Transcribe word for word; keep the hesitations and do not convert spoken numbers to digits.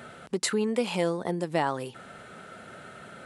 between the hill and the valley.